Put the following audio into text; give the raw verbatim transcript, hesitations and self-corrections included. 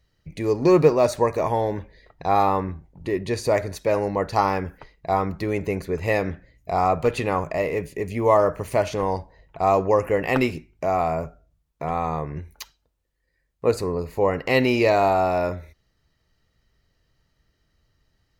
do a little bit less work at home, um, just so I can spend a little more time um, doing things with him. Uh, but, you know, if if you are a professional uh, worker in any, uh, um, what's the word I'm looking for, in any, uh,